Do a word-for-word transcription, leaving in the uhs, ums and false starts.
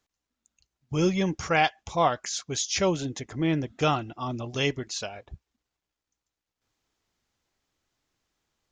William Pratt Parks was chosen to command the gun on the larboard side.